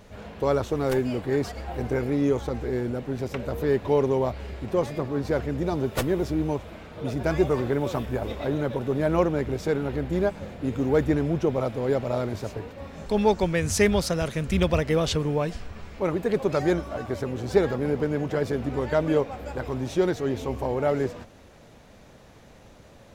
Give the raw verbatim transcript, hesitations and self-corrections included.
Toda la zona de lo que es Entre Ríos, la provincia de Santa Fe, Córdoba y todas otras provincias de Argentina, donde también recibimos visitantes, pero que queremos ampliarlo. Hay una oportunidad enorme de crecer en Argentina y que Uruguay tiene mucho para todavía para dar en ese aspecto. ¿Cómo convencemos al argentino para que vaya a Uruguay? Bueno, viste que esto también, hay que ser muy sincero, también depende muchas veces del tipo de cambio, las condiciones hoy son favorables